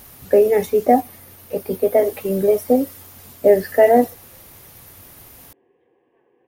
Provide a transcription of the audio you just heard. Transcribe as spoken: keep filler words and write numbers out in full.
Behin hasita, etiketak ingelesez, euskaraz...